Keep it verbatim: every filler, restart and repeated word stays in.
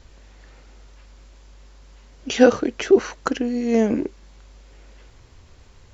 я хочу в крым